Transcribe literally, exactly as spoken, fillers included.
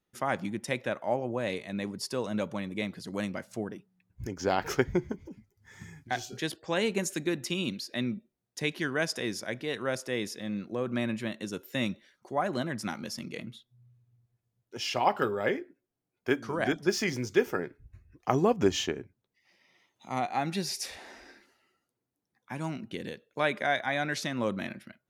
five. You could take that all away, and they would still end up winning the game because they're winning by forty. Exactly. just, just play against the good teams and take your rest days. I get rest days, and load management is a thing. Kawhi Leonard's not missing games. A shocker, right? Th- Correct. Th- this season's different. I love this shit. Uh, I'm just... I don't get it. Like, I, I understand load management.